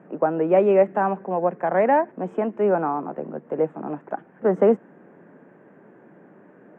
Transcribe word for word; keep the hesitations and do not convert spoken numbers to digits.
Y cuando ya llegué, estábamos como por carrera, me siento y digo, no, no tengo el teléfono, no está. Pensé que